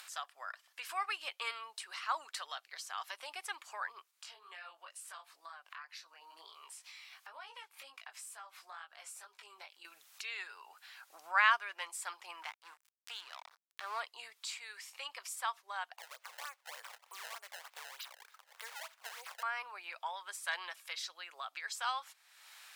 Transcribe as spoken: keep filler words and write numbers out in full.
self-worth. Before we get into how to love yourself, I think it's important to know what self-love actually means. I want you to think of self-love as something that you do rather than something that you feel. I want you to think of self-love as a practice, not a destination. There's a finish line where you all of a sudden officially love yourself.